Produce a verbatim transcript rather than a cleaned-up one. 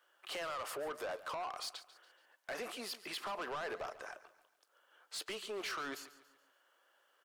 cannot afford that cost. I think he's, he's probably right about that. Speaking truth